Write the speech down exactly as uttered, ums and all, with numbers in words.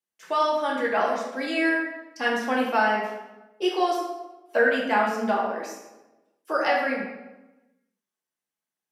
twelve hundred dollars per year times twenty-five equals thirty thousand dollars. For every